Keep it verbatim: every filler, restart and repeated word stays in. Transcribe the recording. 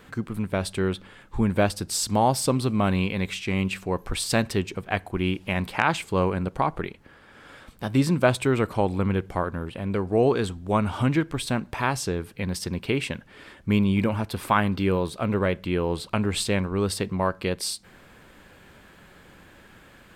group of investors who invested small sums of money in exchange for a percentage of equity and cash flow in the property. Now, these investors are called limited partners, and their role is one hundred percent passive in a syndication, meaning you don't have to find deals, underwrite deals, understand real estate markets.